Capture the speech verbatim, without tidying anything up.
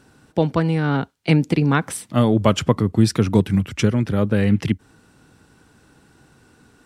помпания Ем три Max. А, обаче пък ако искаш готиното черно, трябва да е Ем три